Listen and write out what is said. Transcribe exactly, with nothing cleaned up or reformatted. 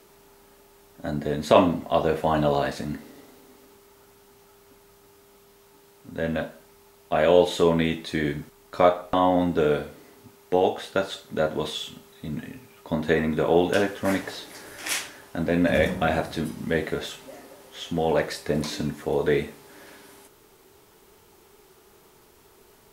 and then some other finalizing. Then I also need to cut down the box that's, that was in, containing the old electronics, and then I, I have to make a small extension for the